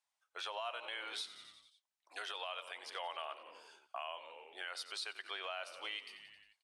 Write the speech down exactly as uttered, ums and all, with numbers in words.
There's a lot of news. There's a lot of things going on. Um, you know, specifically last week,